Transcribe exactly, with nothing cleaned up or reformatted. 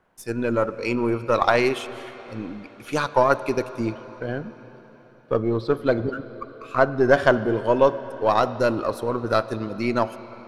سن الأربعين ويفضل عايش، إن في قواعد كده كتير، فاهم؟ فبيوصف لك بقى حد دخل بالغلط وعدّى الأسوار بتاعة المدينة وح